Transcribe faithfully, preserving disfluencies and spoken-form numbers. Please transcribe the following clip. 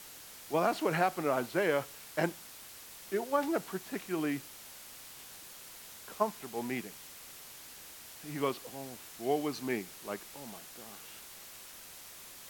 Well, that's what happened to Isaiah, and it wasn't a particularly comfortable meeting. He goes, oh, woe is me. Like, oh my gosh.